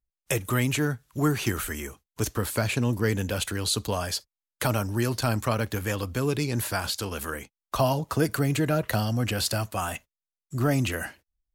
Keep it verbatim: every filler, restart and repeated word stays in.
At Grainger, we're here for you with professional-grade industrial supplies. Count on real-time product availability and fast delivery. Call, click Grainger dot com, or just stop by. Grainger,